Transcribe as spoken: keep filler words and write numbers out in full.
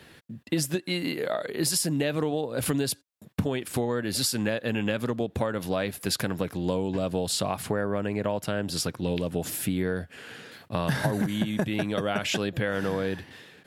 is the is this inevitable from this point forward? Is this an, an inevitable part of life? This kind of like low level software running at all times. This like low level fear. Um, are we being irrationally paranoid?